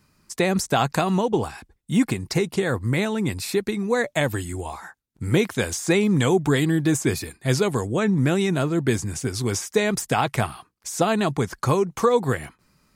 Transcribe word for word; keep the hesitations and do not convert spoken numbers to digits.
Stamps dot com mobile app. You can take care of mailing and shipping wherever you are. Make the same no-brainer decision as over one million other businesses with Stamps dot com. Sign up with code PROGRAM.